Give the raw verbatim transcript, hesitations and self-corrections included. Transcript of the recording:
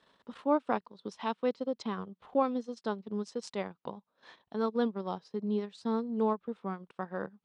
Before Freckles was halfway to the town, poor Missus Duncan was hysterical, and the Limberlost had neither sung nor performed for her.